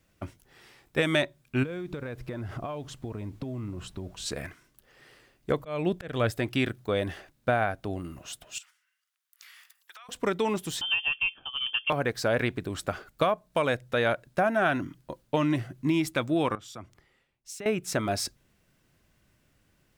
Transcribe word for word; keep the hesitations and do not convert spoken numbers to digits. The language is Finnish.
Teemme löytöretken Augsburgin tunnustukseen, joka on luterilaisten kirkkojen päätunnustus. Nyt Augsburgin tunnustus kahdeksan eri pituista kappaletta ja tänään on niistä vuorossa seitsemäs